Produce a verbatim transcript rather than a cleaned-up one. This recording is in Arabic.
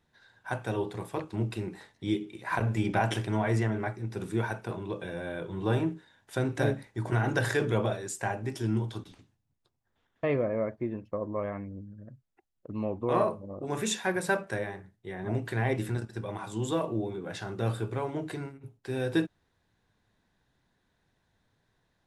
حتى لو اترفضت ممكن ي... حد يبعت لك ان هو عايز يعمل معاك انترفيو حتى أونلا- آه، اونلاين. فانت ايوه يكون عندك خبرة بقى، استعديت للنقطة دي. ايوه ايوه اكيد ان شاء الله يعني الموضوع. اه، ومفيش حاجة ثابتة يعني يعني اه ممكن عادي، في ناس بتبقى محظوظة وميبقاش عندها خبرة وممكن ت...